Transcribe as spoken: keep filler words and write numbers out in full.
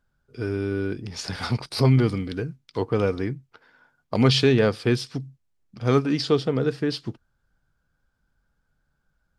Ee, Instagram kullanmıyordum bile. O kadar diyeyim. Ama şey ya Facebook herhalde ilk sosyal medya Facebook.